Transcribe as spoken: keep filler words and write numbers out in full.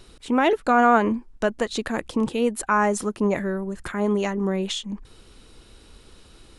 She might have gone on, but that she caught Kincaid's eyes looking at her with kindly admiration.